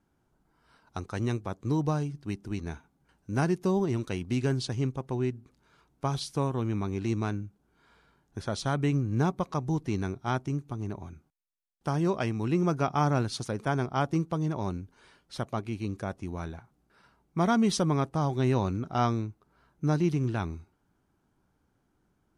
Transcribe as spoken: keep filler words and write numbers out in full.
Ang kanyang patnubay, tuwi-tuwi na. Narito ang iyong kaibigan sa Himpapawid, Pastor Romeo Mangiliman, nagsasabing napakabuti ng ating Panginoon. Tayo ay muling mag-aaral sa salita ng ating Panginoon sa pagiging katiwala. Marami sa mga tao ngayon ang nalilinglang.